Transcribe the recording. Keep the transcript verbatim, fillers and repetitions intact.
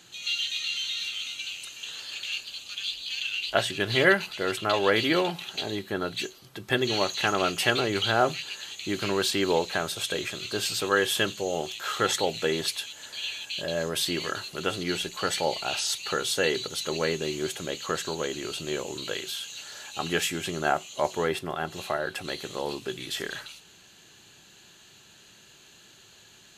As you can hear, there's now radio, and you can, depending on what kind of antenna you have, you can receive all kinds of stations. This is a very simple crystal-based uh, receiver. It doesn't use a crystal as per se, but it's the way they used to make crystal radios in the olden days. I'm just using an app operational amplifier to make it a little bit easier.